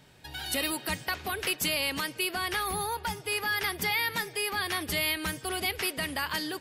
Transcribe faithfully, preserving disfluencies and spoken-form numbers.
చెరువు కట్ట పొంటి చే మంతివానం బంతివానం చే మంతివానం చే మంతులు దెంపి దండ అల్లు